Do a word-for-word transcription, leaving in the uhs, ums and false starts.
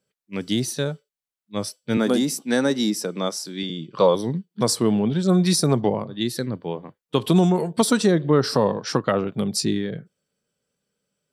надійся, нас, не, надійся, не надійся на свій розум. На свою мудрість, а надійся на Бога. Надійся на Бога. Тобто, ну, по суті, якби, що, що кажуть нам ці